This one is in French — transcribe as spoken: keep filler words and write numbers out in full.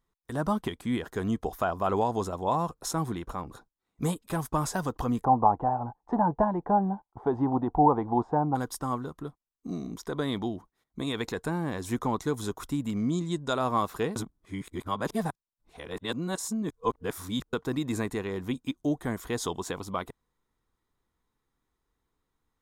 La Banque Q est reconnue pour faire valoir vos avoirs sans vous les prendre. Mais quand vous pensez à votre premier compte bancaire, tu sais, dans le temps à l'école, là, vous faisiez vos dépôts avec vos scènes dans la petite enveloppe. Là. Hum, c'était bien beau. Mais avec le temps, ce vieux compte-là vous a coûté des milliers de dollars en frais. Vous obtenez des intérêts élevés et aucun frais sur vos services bancaires.